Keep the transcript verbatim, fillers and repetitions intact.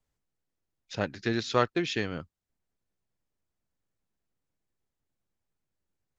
Sertlik derecesi farklı bir şey mi?